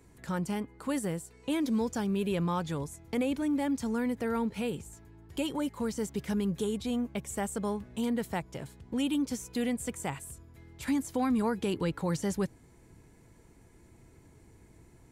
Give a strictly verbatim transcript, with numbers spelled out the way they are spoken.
content, quizzes, and multimedia modules, enabling them to learn at their own pace. Gateway courses become engaging, accessible, and effective, leading to student success. Transform your Gateway courses with